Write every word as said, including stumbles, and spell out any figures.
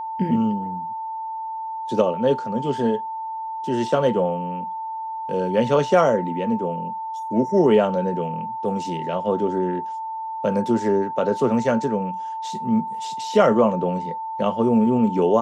嗯，知道了，那可能就是就是像那种呃元宵馅儿里边那种糊糊一样的那种东西，然后就是反正就是把它做成像这种馅嗯馅儿状的东西，然后用用油啊。